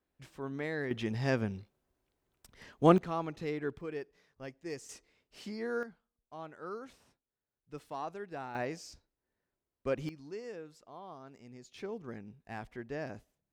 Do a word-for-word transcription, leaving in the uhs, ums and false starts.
for marriage in heaven. One commentator put it like this: here on earth, the father dies, but he lives on in his children after death.